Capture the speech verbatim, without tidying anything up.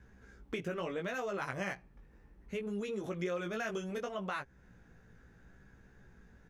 ปิดถนนเลยไหมล่ะวันหลังอ่ะให้มึงวิ่งอยู่คนเดียวเลยไหมล่ะมึงไม่ต้องลำบาก